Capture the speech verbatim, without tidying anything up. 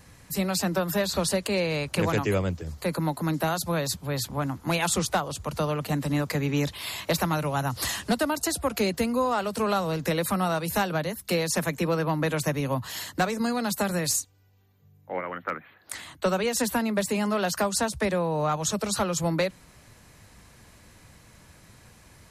Decimos entonces, José, que, que bueno, que como comentabas, pues, pues bueno, muy asustados por todo lo que han tenido que vivir esta madrugada. No te marches porque tengo al otro lado del teléfono a David Álvarez, que es efectivo de Bomberos de Vigo. David, muy buenas tardes. Hola, buenas tardes. Todavía se están investigando las causas, pero a vosotros, a los bomberos,